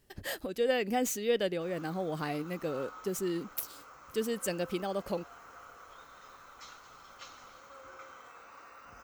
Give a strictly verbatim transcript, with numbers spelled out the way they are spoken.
我觉得你看十月的留言，然后我还那个就是就是整个频道都空。